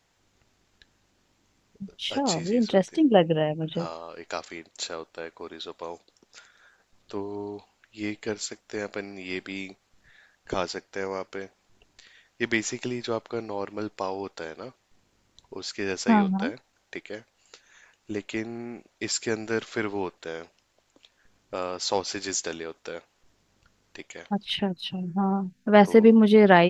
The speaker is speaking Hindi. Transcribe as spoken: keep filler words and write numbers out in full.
अच्छा, अच्छी ये चीज होती है। इंटरेस्टिंग लग रहा है मुझे। हाँ, ये काफी अच्छा होता है कोरिजो पाव। तो ये कर सकते हैं अपन, ये भी खा सकते हैं वहाँ पे। ये बेसिकली जो आपका नॉर्मल पाव होता है ना, उसके जैसा ही हाँ होता हाँ। है। ठीक है। लेकिन इसके अंदर फिर वो होता है, सॉसेजेस डले होते हैं। ठीक है। अच्छा अच्छा, हाँ तो वैसे भी मुझे राइस